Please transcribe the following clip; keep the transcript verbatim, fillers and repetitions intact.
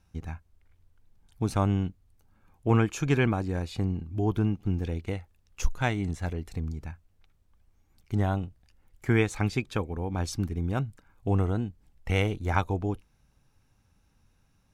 입니다. 우선 오늘 축일을 맞이하신 모든 분들에게 축하의 인사를 드립니다. 그냥 교회 상식적으로 말씀드리면 오늘은 대야고보